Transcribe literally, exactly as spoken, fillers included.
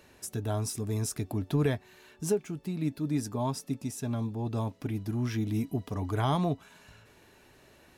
Ste dan slovenske kulture začutili tudi z gosti, ki se nam bodo pridružili v programu.